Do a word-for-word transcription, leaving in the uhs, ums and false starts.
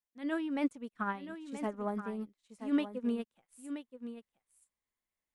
I know you meant to be kind, she said, relenting. You may give me a kiss. You may give me a kiss.